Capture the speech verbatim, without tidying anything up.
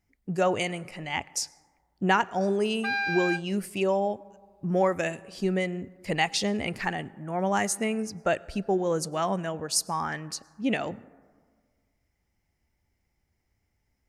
go in and connect, not only will you feel more of a human connection and kind of normalize things, but people will as well, and they'll respond, you know,